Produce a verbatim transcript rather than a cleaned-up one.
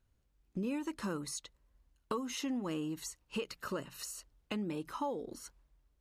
Near the coast, ocean waves hit cliffs and make holes.